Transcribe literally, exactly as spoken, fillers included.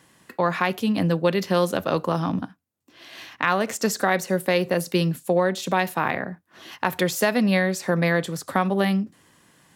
or hiking in the wooded hills of Oklahoma. Alex describes her faith as being forged by fire. After seven years, her marriage was crumbling.